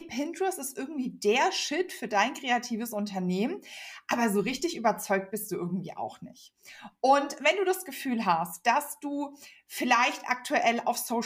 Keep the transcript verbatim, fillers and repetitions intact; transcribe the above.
Pinterest ist irgendwie der Shit für dein kreatives Unternehmen, aber so richtig überzeugt bist du irgendwie auch nicht. Und wenn du das Gefühl hast, dass du vielleicht aktuell auf Social